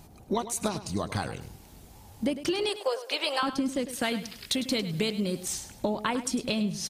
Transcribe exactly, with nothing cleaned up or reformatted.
What's that you are carrying? The clinic was giving out insecticide-treated bed nets, or I T Ns,